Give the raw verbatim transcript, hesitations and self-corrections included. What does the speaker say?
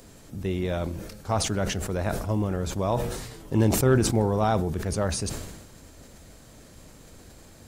the um, cost reduction for the homeowner as well. And then third, it's more reliable because our system